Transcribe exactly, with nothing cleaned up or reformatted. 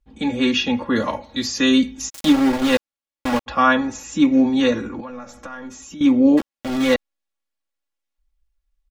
in Haitian Creole. You say si ou miel one more time, si ou miel. One last time, si ou miel.